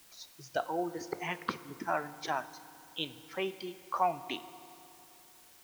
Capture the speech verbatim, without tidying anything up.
is the oldest active Lutheran church in Fayette County.